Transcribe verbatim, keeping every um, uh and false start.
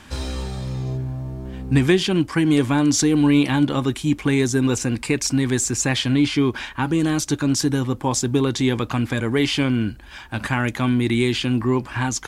Nivision Premier Vance Emery and other key players in the Saint Kitts Nevis secession issue are being asked to consider the possibility of a confederation. A CARICOM mediation group has